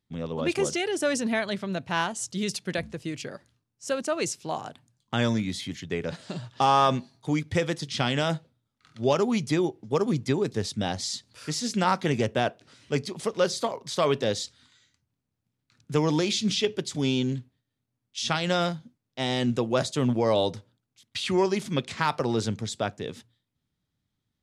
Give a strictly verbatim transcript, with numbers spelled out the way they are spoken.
I mean, otherwise, well, because what? Data is always inherently from the past, used to predict the future. So it's always flawed. I only use future data. um, can we pivot to China? What do we do? What do we do with this mess? This is not going to get that. Like, for, let's start start with this. The relationship between China and the Western world, purely from a capitalism perspective,